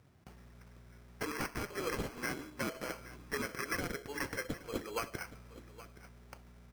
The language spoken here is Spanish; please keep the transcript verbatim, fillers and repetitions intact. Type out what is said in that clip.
El desarrollo regional data de la Primera República Checoslovaca.